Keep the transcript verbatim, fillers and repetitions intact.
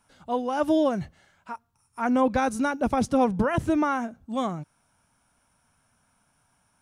a level, and I, I know God's not if I still have breath in my lung.